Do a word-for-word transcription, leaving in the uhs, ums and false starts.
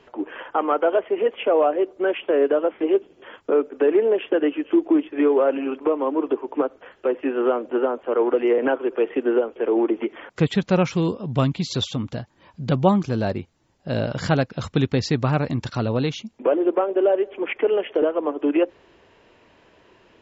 اما دغه هیڅ شواهد نشته، دغه هیڅ دلیل نشته چې څوک وایي چې یو عالی رتبه مامور د حکومت پیسې د ځان د ځان سره وړلې یا نغدي پیسې د ځان سره وړي دي. که چېرته راشو بانکي سیستم ته د بانک له لارې خلک خپل پیسې بهر انتقالولی شي؟ بله د بانک د لارې هیڅ مشکل نشته، دغه محدودیت